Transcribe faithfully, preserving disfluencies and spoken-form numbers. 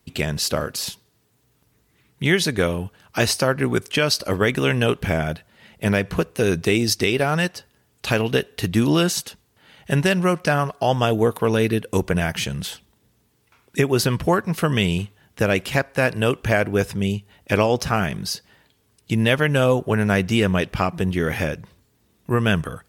weekend starts. Years ago, I started with just a regular notepad, and I put the day's date on it, titled it To-Do List, and then wrote down all my work-related open actions. It was important for me that I kept that notepad with me at all times. You never know when an idea might pop into your head. Remember,